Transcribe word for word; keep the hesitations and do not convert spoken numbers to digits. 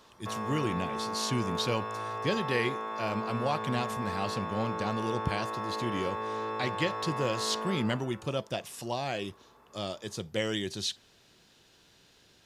It's really nice. It's soothing. So the other day, um, I'm walking out from the house. I'm going down the little path to the studio. I get to the screen. Remember we put up that fly. Uh, it's a barrier. It's a